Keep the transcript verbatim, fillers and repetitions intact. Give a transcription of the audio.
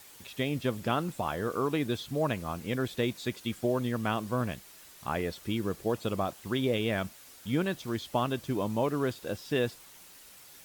Exchange of gunfire early this morning on Interstate sixty-four near Mount Vernon. I S P reports at about three a.m. units responded to a motorist assist